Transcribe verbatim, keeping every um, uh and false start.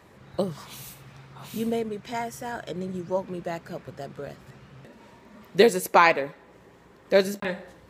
Oh, you made me pass out and then you woke me back up with that breath. There's a spider. There's a spider.